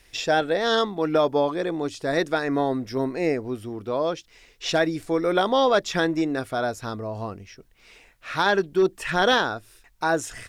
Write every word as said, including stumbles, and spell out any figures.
شرعه هم ملا باقر مجتهد و امام جمعه حضور داشت، شریف العلماء و چندین نفر از همراهانشون. هر دو طرف از